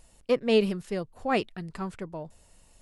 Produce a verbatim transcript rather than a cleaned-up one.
It made him feel quite uncomfortable.